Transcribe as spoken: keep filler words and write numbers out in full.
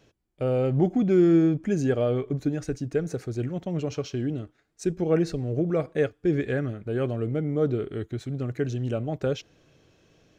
Euh, beaucoup de plaisir à obtenir cet item, ça faisait longtemps que j'en cherchais une. C'est pour aller sur mon roublard R P V M, d'ailleurs dans le même mode euh, que celui dans lequel j'ai mis la mentache.